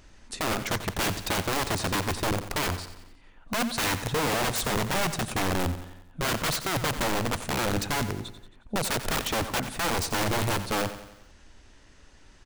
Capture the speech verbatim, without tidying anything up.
too much occupied to take notice of everything that passed. I observed that all of small birds had flown in, about briskly hopping over the fire and tables, also perching quite fearlessly on their heads off.